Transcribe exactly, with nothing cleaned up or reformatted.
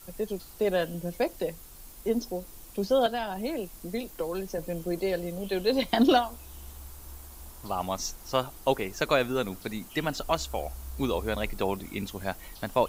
Det, du, det er da den perfekte intro. Du sidder der helt vildt dårligt til at finde på idéer lige nu. Det er jo det, det handler om. Varmers. Så okay, så går jeg videre nu. Fordi det man så også får, udover at høre en rigtig dårlig intro her, man får